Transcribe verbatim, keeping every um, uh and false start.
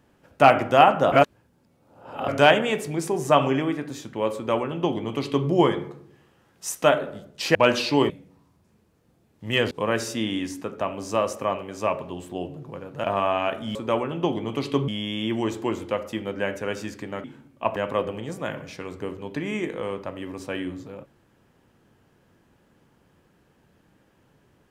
тогда да. Да, имеет смысл замыливать эту ситуацию довольно долго. Но то, что Боинг большой между Россией и там, за странами Запада, условно говоря, да, и довольно долго. Но то, что и его используют активно для антироссийской нагрузки, а правда мы не знаем, еще раз говорю, внутри там Евросоюза.